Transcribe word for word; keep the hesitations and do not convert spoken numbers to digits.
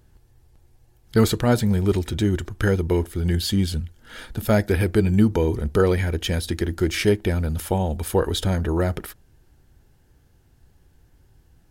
There was surprisingly little to do to prepare the boat for the new season. The fact that it had been a new boat and barely had a chance to get a good shakedown in the fall before it was time to wrap it.